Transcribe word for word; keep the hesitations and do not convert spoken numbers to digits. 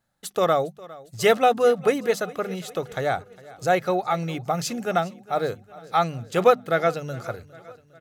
स्ट'रआव जेब्लाबो बै बेसादफोरनि स्टक थाया, जायखौ आंनि बांसिन गोनां आरो आं जोबोद रागा जोंनो ओंखारो।